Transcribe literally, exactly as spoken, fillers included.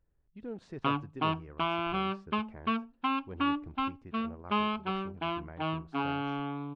You don't sit after dinner here, I suppose, said the Cat, when he had completed an elaborate washing of his mouse moustache.